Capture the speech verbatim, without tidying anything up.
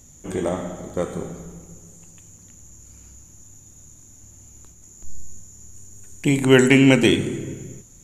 teak वेल्डिंगमध्ये